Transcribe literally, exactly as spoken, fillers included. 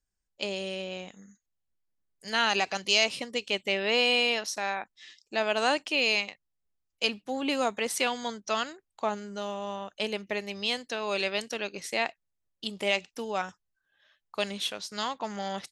eh, nada, la cantidad de gente que te ve, o sea, la verdad que el público aprecia un montón cuando el emprendimiento o el evento, lo que sea, interactúa con ellos, ¿no? Como